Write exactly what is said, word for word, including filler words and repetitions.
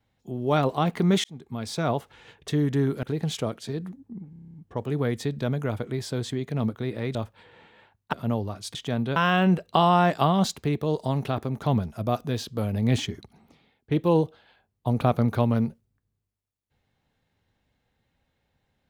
Well, I commissioned it myself to do a constructed, properly weighted, demographically, socioeconomically, age, and all that gender. And I asked people on Clapham Common about this burning issue. People on Clapham Common